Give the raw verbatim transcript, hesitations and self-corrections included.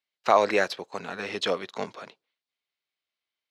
فعالیت بکنه علیه جاوید کمپانی.